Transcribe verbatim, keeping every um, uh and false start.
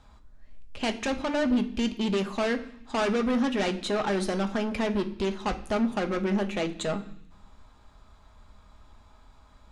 ক্ষেত্ৰফলৰ ভিত্তিত ই দেশৰ সৰ্ববৃহৎ ৰাজ্য আৰু জনসংখ্যাৰ ভিত্তিত সপ্তম সৰ্ববৃহৎ ৰাজ্য